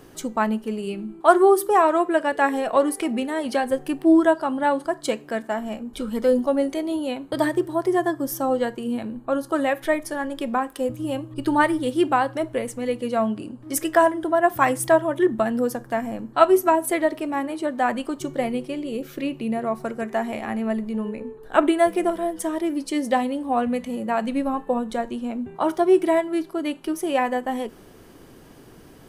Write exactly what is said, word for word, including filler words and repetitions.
छुपाने के लिए, और वो उस पे आरोप लगाता है और उसके बिना इजाजत के पूरा कमरा उसका चेक करता है। चूहे तो इनको मिलते नहीं है। तो दादी बहुत ही ज्यादा गुस्सा हो जाती है और उसको लेफ्ट राइट सुनाने के बाद कहती है कि तुम्हारी यही बात मैं प्रेस में लेके जाऊंगी, जिसके कारण तुम्हारा फाइव स्टार होटल बंद हो सकता है। अब इस बात से डर के मैनेजर दादी को चुप रहने के लिए फ्री डिनर ऑफर करता है आने वाले दिनों में। अब डिनर के दौरान सारे विचेस डाइनिंग हॉल में थे। दादी भी वहाँ पहुँच जाती है और तभी ग्रैंड विच को देख के उसे याद आता है